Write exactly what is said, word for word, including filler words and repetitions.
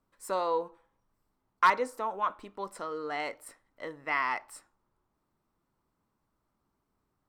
So I just don't want people to let that